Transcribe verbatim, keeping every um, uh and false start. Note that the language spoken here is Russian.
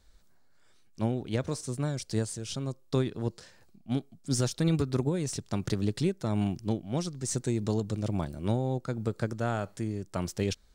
Ну, я просто знаю, что я совершенно той... Вот за что-нибудь другое, если бы там привлекли, там, ну, может быть, это и было бы нормально. Но как бы, когда ты там стоишь